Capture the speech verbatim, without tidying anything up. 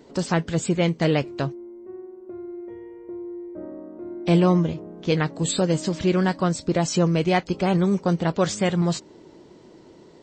al presidente electo. El hombre, quien acusó de sufrir una conspiración mediática en un contra por ser musulmán,